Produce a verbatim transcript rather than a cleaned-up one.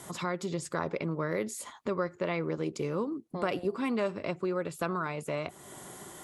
It's hard to describe it in words, the work that I really do. Mm-hmm. But you kind of, if we were to summarize it,